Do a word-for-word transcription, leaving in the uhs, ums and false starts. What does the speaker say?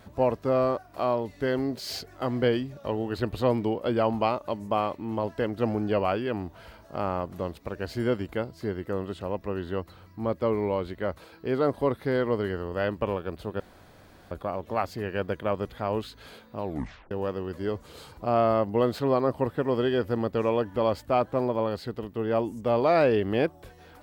porta el temps amb ell, algú que sempre se l'endú, allà on va, va amb el temps amunt i avall, amb, uh, doncs perquè s'hi dedica, s'hi dedica doncs, això a la previsió meteorològica. És en Jorge Rodríguez, ho dèiem per la cançó que el clàssic aquest de Crowded House, el Weather With You. Uh, volem saludar en Jorge Rodríguez, meteoròleg de l'Estat en la delegació territorial de l'A E M E T.